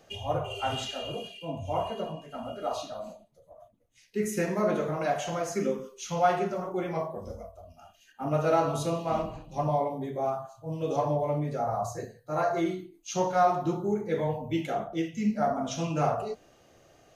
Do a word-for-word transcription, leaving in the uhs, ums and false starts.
ভর আবিষ্কার হলো এবং ভরকে তখন থেকে আমাদের রাশি আরম্ভ করা হলো। ঠিক সেম ভাবে যখন আমরা এক সময় ছিল সময় কিন্তু আমরা পরিমাপ করতে পারতাম না। আমরা যারা মুসলমান ধর্মাবলম্বী বা অন্য ধর্মাবলম্বী যারা আছে তারা এই সকাল, দুপুর এবং বিকাল এই তিন মানে সন্ধ্যাকে